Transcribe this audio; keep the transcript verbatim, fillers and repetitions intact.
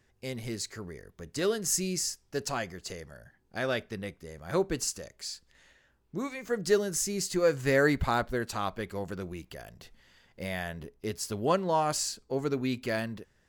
in his career. But Dylan Cease, the Tiger Tamer. I like the nickname. I hope it sticks. Moving from Dylan Cease to a very popular topic over the weekend. And it's the one loss over the weekend